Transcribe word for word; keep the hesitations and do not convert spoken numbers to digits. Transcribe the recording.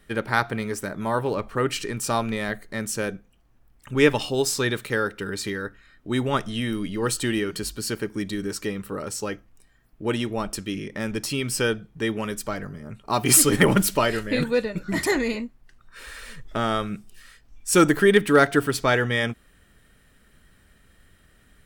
ended up happening is that Marvel approached Insomniac and said, we have a whole slate of characters here. We want you, your studio, to specifically do this game for us. Like, what do you want to be? And the team said they wanted Spider-Man. Obviously, they want Spider-Man. Who wouldn't? I mean... Um, so the creative director for Spider-Man